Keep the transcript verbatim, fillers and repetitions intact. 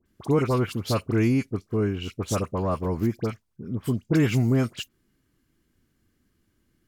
Cor, vamos começar por aí, para depois passar a palavra ao Vítor. No fundo, três momentos